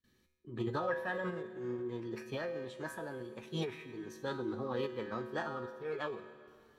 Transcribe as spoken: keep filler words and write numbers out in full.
بيدور فعلا ان الاختيار مش مثلا الاخير بالنسبه له ان هو يلجا للعنف، لا هو الاختيار الاول.